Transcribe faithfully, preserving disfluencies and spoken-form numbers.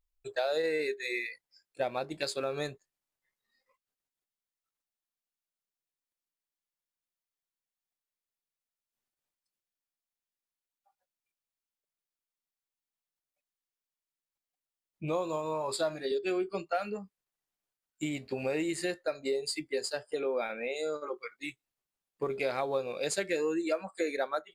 mitad de, de gramática solamente. No, no, no, o sea, mira, yo te voy contando y tú me dices también si piensas que lo gané o lo perdí. Porque, ajá, bueno, esa quedó, digamos que gramática